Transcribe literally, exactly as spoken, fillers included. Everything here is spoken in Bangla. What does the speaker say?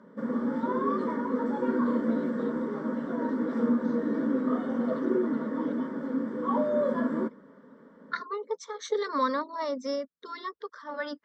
আমার কাছে আসলে মনে হয় যে তৈলাক্ত খাবার